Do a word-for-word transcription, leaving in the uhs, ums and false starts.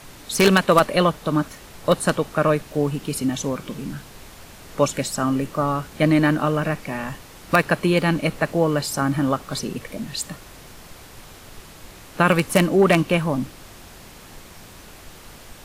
Silmät ovat elottomat, otsatukka roikkuu hikisinä suortuvina. Poskessa on likaa ja nenän alla räkää, vaikka tiedän, että kuollessaan hän lakkasi itkemästä. Tarvitsen uuden kehon.